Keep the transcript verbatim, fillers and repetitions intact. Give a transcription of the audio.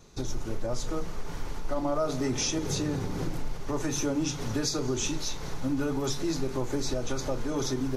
sufletească, camarazi de excepție, profesioniști desăvârșiți, îndrăgostiți de profesia aceasta deosebit de